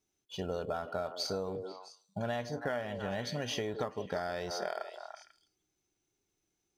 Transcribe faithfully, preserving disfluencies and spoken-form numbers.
Should load back up. So I'm gonna exit CryEngine. I just want to show you a couple guys. Uh,